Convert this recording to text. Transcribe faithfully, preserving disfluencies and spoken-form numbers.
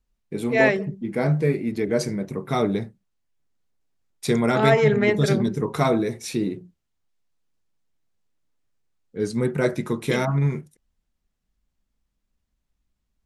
Es un ¿Qué bote hay? gigante y llegas en Metrocable. Se demora Ay, veinte el minutos el metro. Metrocable, sí. Es muy práctico. Y, Quedan